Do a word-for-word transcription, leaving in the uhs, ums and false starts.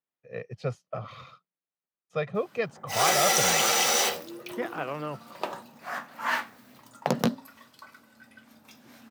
It's just, ugh. It's like, who gets caught up in it? Yeah, I don't know.